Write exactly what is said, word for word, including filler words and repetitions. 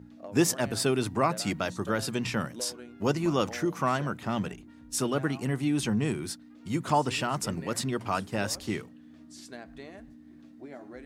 This episode is brought to you by Progressive Insurance. Whether you love true crime or comedy, celebrity interviews or news, you call the shots on what's in your podcast queue. Snapped in. We are ready.